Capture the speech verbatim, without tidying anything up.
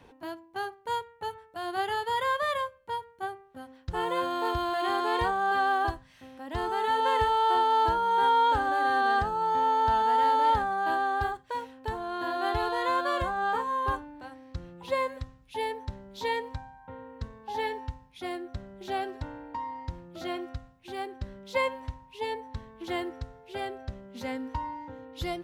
J'aime, j'aime, j'aime, j'aime, j'aime, j'aime, j'aime.